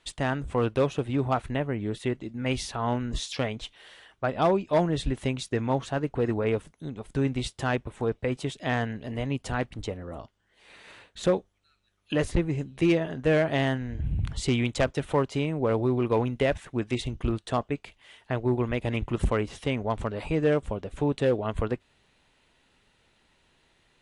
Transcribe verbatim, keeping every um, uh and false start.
understand, for those of you who have never used it, it may sound strange, but I honestly think it's the most adequate way of, of doing this type of web pages and, and any type in general. So let's leave it there, there and see you in chapter fourteen, where we will go in depth with this include topic, and we will make an include for each thing, one for the header, for the footer, one for the